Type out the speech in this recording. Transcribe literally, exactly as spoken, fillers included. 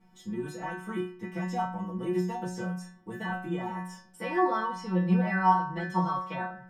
News ad-free to catch up on the latest episodes without the ads. Say hello to a new era of mental health care.